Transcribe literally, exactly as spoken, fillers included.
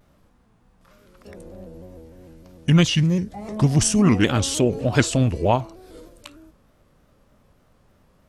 Imaginez que vous soulevez un seau en restant droit